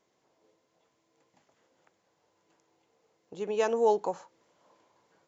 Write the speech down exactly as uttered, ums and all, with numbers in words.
демьян волков